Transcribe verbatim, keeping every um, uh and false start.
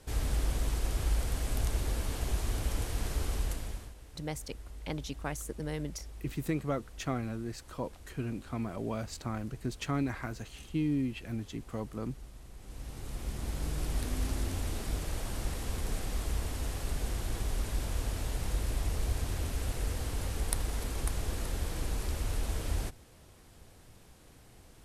Domestic energy crisis at the moment. If you think about China, this COP couldn't come at a worse time because China has a huge energy problem.